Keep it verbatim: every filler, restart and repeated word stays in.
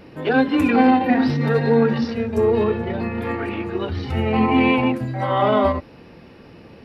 Я делюсь с тобой сегодня, пригласив маму.